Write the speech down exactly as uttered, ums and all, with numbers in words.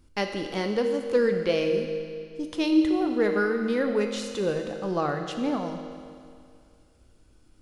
At the end of the third day, he came to a river near which stood a large mill.